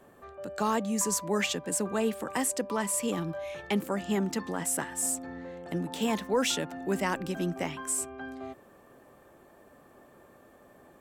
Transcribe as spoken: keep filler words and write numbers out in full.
But God uses worship as a way for us to bless Him and for Him to bless us. And we can't worship without giving thanks.